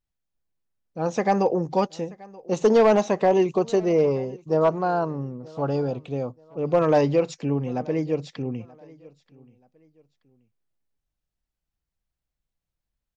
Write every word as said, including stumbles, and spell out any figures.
Están sacando un coche. Este año van a sacar el coche de, de Batman Forever, creo. Eh, Bueno, la de George Clooney, la peli George Clooney.